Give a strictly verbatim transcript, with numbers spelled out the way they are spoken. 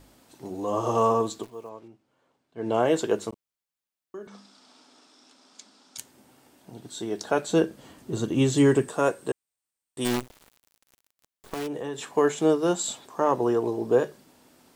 loves to put on their knives. I got some. You can see it cuts it. Is it easier to cut than the plain edge portion of this? Probably a little bit.